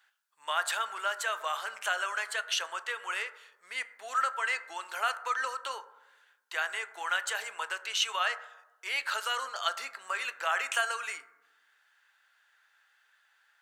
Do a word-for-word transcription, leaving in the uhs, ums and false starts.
माझ्या मुलाच्या वाहन चालवण्याच्या क्षमतेमुळे मी पूर्णपणे गोंधळात पडलो होतो. त्याने कोणाच्याही मदतीशिवाय एक हजारहून अधिक मैल गाडी चालवली.